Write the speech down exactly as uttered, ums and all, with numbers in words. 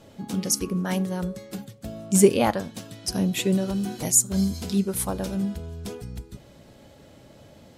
und dass wir gemeinsam diese Erde zu einem schöneren, besseren, liebevolleren